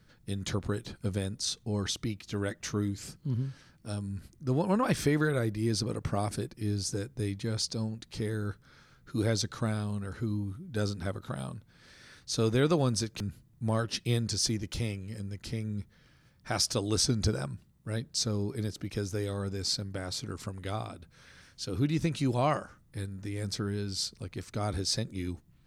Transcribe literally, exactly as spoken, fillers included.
interpret events or speak direct truth. Mm-hmm. Um, the one, one of my favorite ideas about a prophet is that they just don't care who has a crown or who doesn't have a crown. So they're the ones that can march in to see the king, and the king has to listen to them, right? So, and it's because they are this ambassador from God. So who do you think you are? And the answer is, like, if God has sent you,